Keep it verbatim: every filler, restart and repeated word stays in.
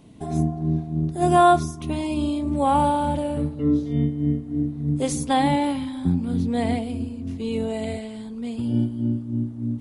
The Gulf Stream waters, this land was made for you and me.